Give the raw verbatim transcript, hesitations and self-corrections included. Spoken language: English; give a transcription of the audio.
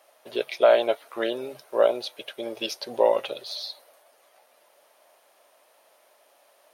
A intermediate line of green runs between these two borders.